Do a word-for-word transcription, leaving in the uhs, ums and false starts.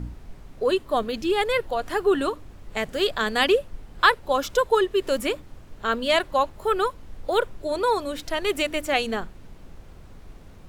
ওই কমেডিয়ানের কথাগুলো এতই আনাড়ি আর কষ্টকল্পিত যে আমি আর কক্ষনো ওর কোনো অনুষ্ঠানে যেতে চাই না।